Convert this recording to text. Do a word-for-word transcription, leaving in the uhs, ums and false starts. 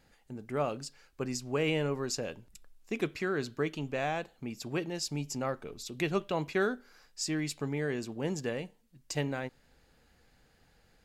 and the drugs, but he's way in over his head. Think of Pure as Breaking Bad meets Witness meets Narcos. So get hooked on Pure. Series premiere is Wednesday, ten nine.